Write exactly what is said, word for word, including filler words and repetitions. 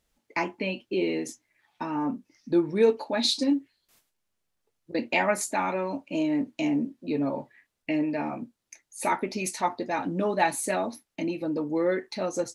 I think is um, the real question when Aristotle and, and you know, and um, Socrates talked about know thyself, and even the word tells us